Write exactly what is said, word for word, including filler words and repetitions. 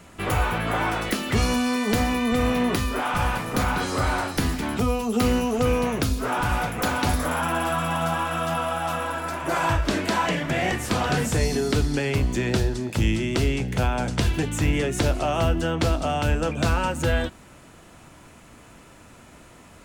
Let's see, I saw all number oil, I'm hazard.